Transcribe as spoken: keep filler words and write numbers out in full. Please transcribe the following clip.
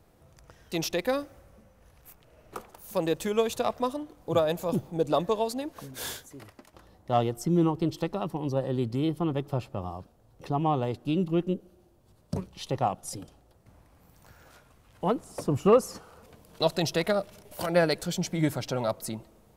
Den Stecker von der Türleuchte abmachen oder einfach mit Lampe rausnehmen. Ja, jetzt ziehen wir noch den Stecker von unserer L E D von der Wegfahrsperre ab. Klammer leicht gegendrücken und Stecker abziehen. Und zum Schluss noch den Stecker von der elektrischen Spiegelverstellung abziehen.